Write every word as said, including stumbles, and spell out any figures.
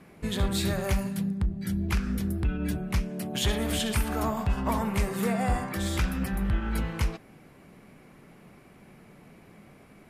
Zbliżam się, że nie wszystko o mnie wiesz.